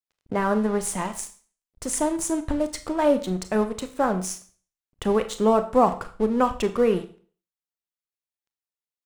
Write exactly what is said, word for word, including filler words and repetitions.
now in the recess, to send some political agent over to France, to which Lord Brock would not agree.